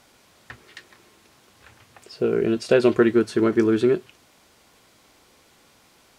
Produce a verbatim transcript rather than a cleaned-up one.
So, and it stays on pretty good, so you won't be losing it.